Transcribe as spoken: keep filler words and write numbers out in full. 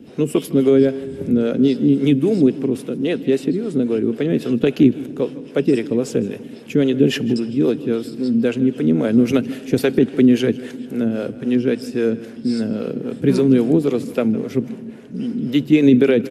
Ну, собственно говоря, не, не, не думают просто. Нет, я серьезно говорю, вы понимаете, ну такие потери колоссальные. Что они дальше будут делать, я даже не понимаю. Нужно сейчас опять понижать, понижать призывной возраст, там, чтобы детей набирать.